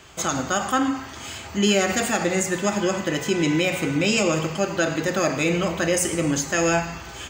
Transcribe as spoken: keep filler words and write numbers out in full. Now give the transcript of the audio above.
نطاقا ليرتفع بنسبة واحد وواحد وثلاثين من مئة في المئة وتقدر ب ثلاثة وأربعين نقطة ليصل إلى مستوى